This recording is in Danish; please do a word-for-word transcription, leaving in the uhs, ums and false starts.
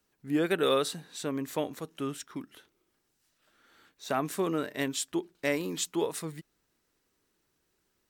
virker det også som en form for dødskult. Samfundet er en stor, er en stor forvirring.